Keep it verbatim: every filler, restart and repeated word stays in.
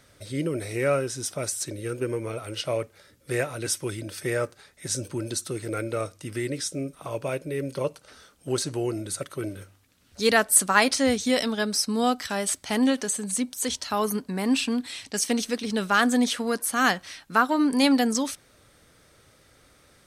Hin und her ist es faszinierend, wenn man mal anschaut, wer alles wohin fährt. Es ist ein buntes Durcheinander. Die wenigsten arbeiten eben dort, wo sie wohnen. Das hat Gründe. Jeder Zweite hier im Rems-Murr-Kreis pendelt. Das sind siebzigtausend Menschen. Das finde ich wirklich eine wahnsinnig hohe Zahl. Warum nehmen denn so